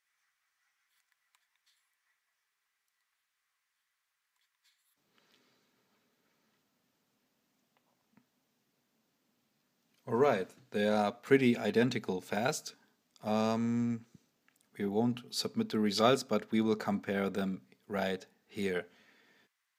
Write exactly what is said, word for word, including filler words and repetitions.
All right, they are pretty identical fast. Um, we won't submit the results, but we will compare them right here.